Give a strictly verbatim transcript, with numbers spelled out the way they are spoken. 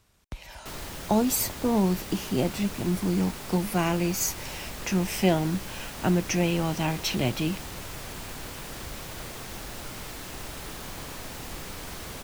Oes modd i chi edrych yn fwy o gofalus drwy'r ffilm am y draeodd ar y teledu?